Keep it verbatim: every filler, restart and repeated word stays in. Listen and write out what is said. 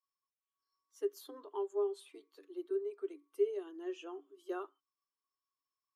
Cette sonde envoie ensuite les données collectées à un agent via